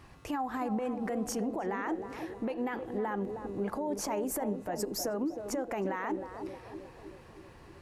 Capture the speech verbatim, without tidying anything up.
theo hai bên gân chính của lá. Bệnh nặng làm khô cháy dần và rụng sớm, trơ cành lá.